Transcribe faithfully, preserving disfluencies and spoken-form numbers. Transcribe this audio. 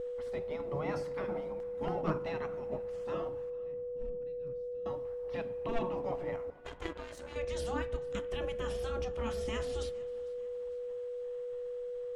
seguindo esse caminho, combater a corrupção é obrigação de todo o governo. Até dois mil e dezoito, a tramitação de processos